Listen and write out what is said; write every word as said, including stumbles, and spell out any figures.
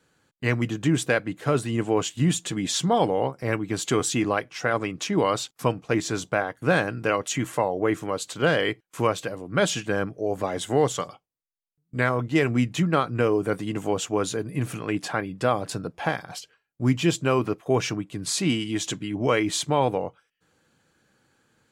And we deduce that because the universe used to be smaller, and we can still see light traveling to us from places back then that are too far away from us today for us to ever message them, or vice versa. Now again, we do not know that the universe was an infinitely tiny dot in the past. We just know the portion we can see used to be way smaller.